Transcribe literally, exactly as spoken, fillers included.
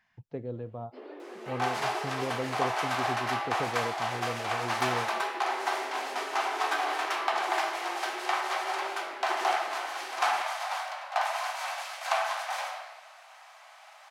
ঘুরতে গেলে বা অনেক সুন্দর বা ইন্টারেস্টিং কিছু যদি চোখে পড়ে তাহলে মোবাইল দিয়ে